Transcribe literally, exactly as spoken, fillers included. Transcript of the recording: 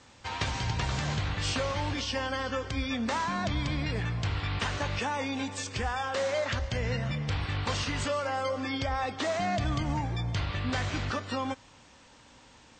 勝利者などいない戦いに疲れ果て星空を見上げる泣くことも